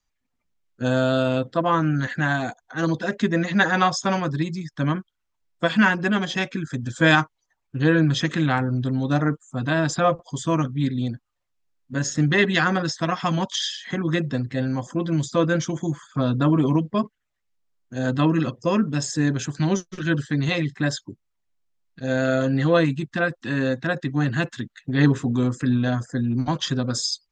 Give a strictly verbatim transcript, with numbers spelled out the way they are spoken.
آه طبعا احنا انا متاكد ان احنا انا اصلا مدريدي تمام. فاحنا عندنا مشاكل في الدفاع غير المشاكل اللي عند المدرب، فده سبب خساره كبير لينا. بس مبابي عمل الصراحه ماتش حلو جدا، كان المفروض المستوى ده نشوفه في دوري اوروبا، آه، دوري الابطال، بس ما شفناهوش غير في نهائي الكلاسيكو. آه ان هو يجيب ثلاث ثلاث اجوان هاتريك جايبه في الج- في ال- في الماتش ده بس.